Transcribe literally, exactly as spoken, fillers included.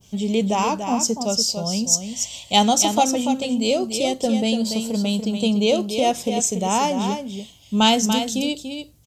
de lidar, de lidar com as situações, com situações. É a nossa é forma a de entender o que é também o sofrimento, entender o que é a felicidade, mais do que